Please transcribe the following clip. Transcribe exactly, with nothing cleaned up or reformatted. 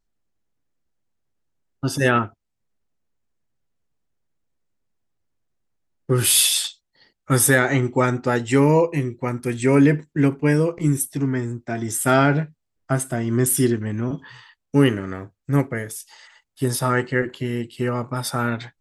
O sea, ush, o sea, en cuanto a yo, en cuanto yo le lo puedo instrumentalizar, hasta ahí me sirve, ¿no? Uy, no, no, no, pues, quién sabe qué, qué, qué va a pasar